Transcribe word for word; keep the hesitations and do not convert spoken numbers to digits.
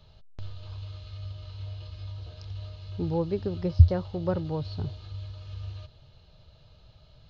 бобик в гостях у барбоса